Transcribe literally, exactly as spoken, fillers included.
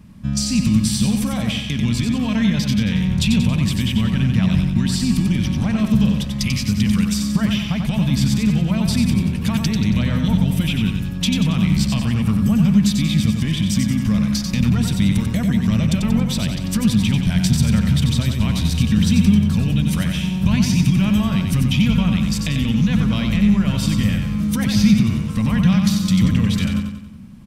Seafood so fresh, it was in the water yesterday. Giovanni's Fish Market in Cali, where seafood is right off the boat. Taste the difference. Fresh, high-quality, sustainable wild seafood, caught daily by our local fishermen. Giovanni's, offering over one hundred species of fish and seafood products, and a recipe for every product on our website. Frozen chill packs inside our custom-sized boxes keep your seafood cold and fresh. Buy seafood online from Giovanni's, and you'll never buy anywhere else again. Fresh seafood, from our docks to your doorstep.